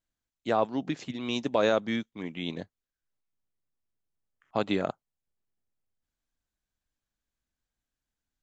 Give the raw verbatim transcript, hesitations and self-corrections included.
Yavru bir filmiydi. Bayağı büyük müydü yine? Hadi ya.